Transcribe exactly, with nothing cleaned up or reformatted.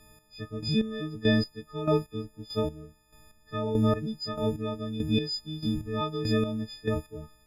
Przechodzimy w gęsty kolor turkusowy. Cała marnica oblada niebieski i blado-zielonych światłach.